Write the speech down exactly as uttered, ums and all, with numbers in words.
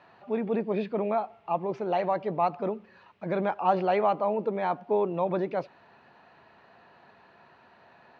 पूरी पूरी कोशिश करूँगा आप लोग से लाइव आके बात करूँ। अगर मैं आज लाइव आता हूँ तो मैं आपको नौ बजे के